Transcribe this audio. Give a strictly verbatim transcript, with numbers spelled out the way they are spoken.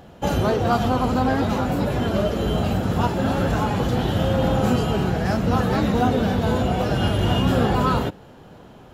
भाई